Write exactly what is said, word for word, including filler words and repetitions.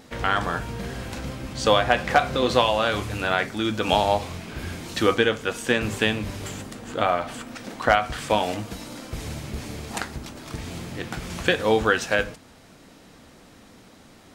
armor. So I had cut those all out and then I glued them all to a bit of the thin, thin uh, craft foam. It fit over his head